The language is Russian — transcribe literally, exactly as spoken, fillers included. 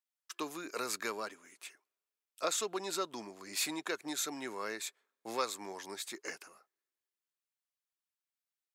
что вы разговариваете, особо не задумываясь и никак не сомневаясь в возможности этого.